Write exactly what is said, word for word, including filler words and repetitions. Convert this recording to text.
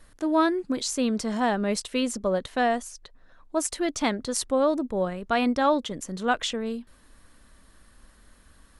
The one which seemed to her most feasible at first was to attempt to spoil the boy by indulgence and luxury.